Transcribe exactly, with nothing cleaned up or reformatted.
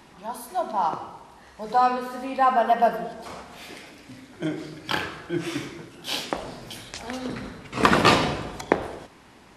Jasno pa, odavno se vi raba ne bavite.